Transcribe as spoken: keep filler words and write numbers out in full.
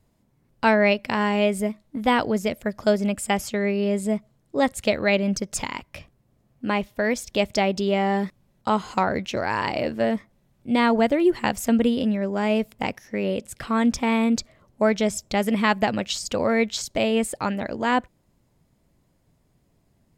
Alright guys, that was it for clothes and accessories. Let's get right into tech. My first gift idea, a hard drive. Now, whether you have somebody in your life that creates content or just doesn't have that much storage space on their laptop,